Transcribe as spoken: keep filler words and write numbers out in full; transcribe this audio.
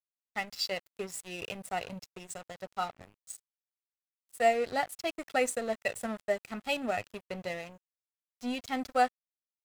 apprenticeship gives you insight into these other departments. So let's take a closer look at some of the campaign work you've been doing. Do you tend to work